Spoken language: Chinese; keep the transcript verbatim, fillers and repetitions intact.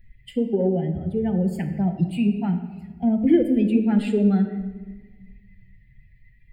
出国玩哦，就让我想到一句话，呃，不是有这么一句话说吗？